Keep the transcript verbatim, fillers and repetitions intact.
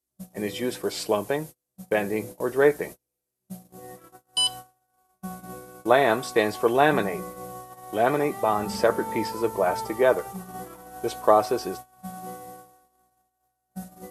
and is used for slumping, bending, or draping. LAM stands for laminate. Laminate bonds separate pieces of glass together. This process is